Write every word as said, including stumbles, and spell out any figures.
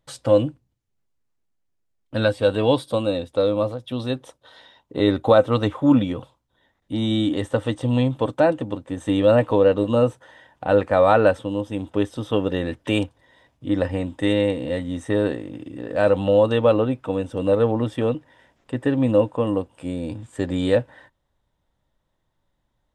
Boston, en la ciudad de Boston, en el estado de Massachusetts, el cuatro de julio. Y esta fecha es muy importante porque se iban a cobrar unas alcabalas, unos impuestos sobre el té. Y la gente allí se eh, armó de valor y comenzó una revolución que terminó con lo que sería